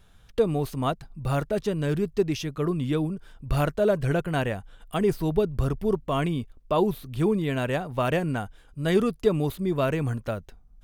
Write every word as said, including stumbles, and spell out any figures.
ट मोसमात भारताच्या नैऋत्य दिशेकडून येऊन भारताला धडकणाऱ्या आणि सोबत भरपूर पाणी पाऊस घेऊन येणाऱ्या वाऱ्यांना नैऋत्य मोसमी वारे म्हणतात.